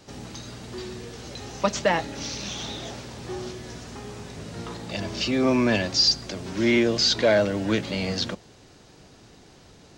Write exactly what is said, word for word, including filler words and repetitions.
What's that? In a few minutes, the real Skylar Whitney is going.